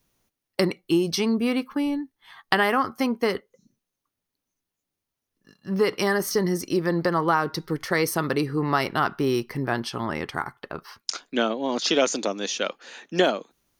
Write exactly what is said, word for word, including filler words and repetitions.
an aging beauty queen. And I don't think that that Aniston has even been allowed to portray somebody who might not be conventionally attractive. No, well, she doesn't on this show. No,